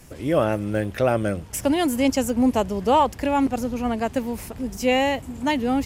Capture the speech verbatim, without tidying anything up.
Joannę Klamę. Skanując zdjęcia Zygmunta Dudo, odkryłam bardzo dużo negatywów, gdzie znajdują